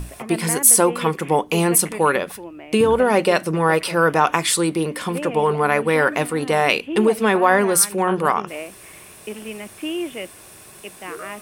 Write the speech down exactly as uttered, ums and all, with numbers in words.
because it's so comfortable and supportive. The older I get, the more I care about actually being comfortable in what I wear every day. And with my wireless form bra,